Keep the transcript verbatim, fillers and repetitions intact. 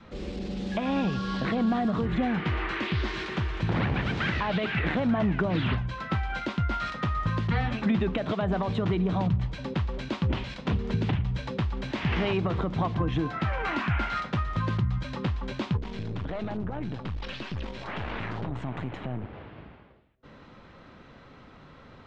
Hey, Rayman revient avec Rayman Gold. Plus de quatre-vingts aventures délirantes. Créez votre propre jeu. Rayman Gold. Concentré de fun.